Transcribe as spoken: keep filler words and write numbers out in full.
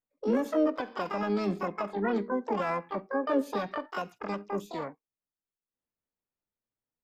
No s'han detectat elements del patrimoni cultural que puguen ser afectats per l'actuació.